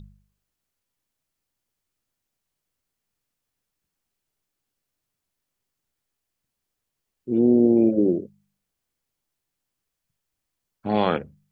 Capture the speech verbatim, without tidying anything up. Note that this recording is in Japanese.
おー。はい。